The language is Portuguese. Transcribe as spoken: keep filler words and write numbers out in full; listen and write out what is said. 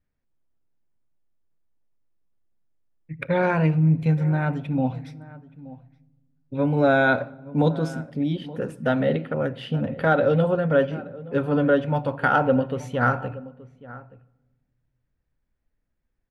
Cara, eu não entendo nada de moto. Vamos lá, motociclistas da América Latina. Cara, eu não vou lembrar de. Eu vou lembrar de motocada, motociata.